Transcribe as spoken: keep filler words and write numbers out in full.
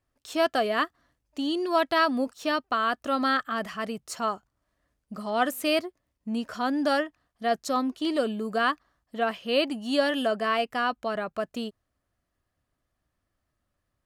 मुख्यतया तिनवटा मुख्य पात्रमा आधारित छ, घरसेर, निखन्दर र चम्किलो लुगा र हेडगियर लगाएका परपति।